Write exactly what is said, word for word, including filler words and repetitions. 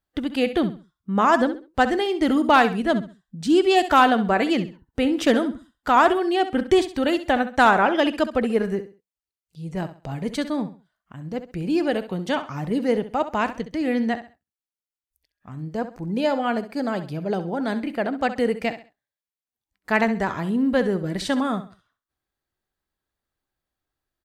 சர்டிபிகேட்டும் மாதம் பதினைந்து ரூபாய் வீதம் ஜீவிய காலம் வரையில் பென்ஷனும் காருண்ய பிரிட்டிஷ் துறைத்தனத்தாரால் அளிக்கப்படுகிறது. இத படிச்சதும் அந்த பெரியவரை கொஞ்சம் அருவெருப்பா பார்த்துட்டு எழுந்தேன். அந்த புண்ணியவானுக்கு நான் எவ்வளவோ நன்றி கடன் பட்டு இருக்கேன். கடந்த ஐம்பது வருஷமா